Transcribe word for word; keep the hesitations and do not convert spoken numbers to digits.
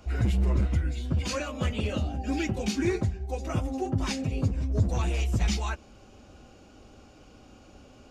Ora mania, não me complique, comprava pro Patrick. O corrente agora.